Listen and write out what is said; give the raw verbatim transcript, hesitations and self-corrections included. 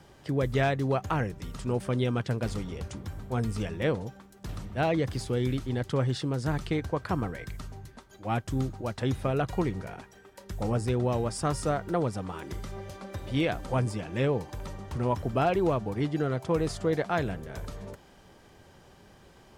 kiwajadi wa ardhi tunaofanyia matangazo yetu. Kuanzia leo, idhaa ya Kiswahili inatoa heshima zake kwa Kamareg, watu wa taifa la Kulinga, kwa wazee wao wa sasa na wa zamani. Pia kuanzia leo, kuna wakubali wa Aboriginal na Torres Strait Islander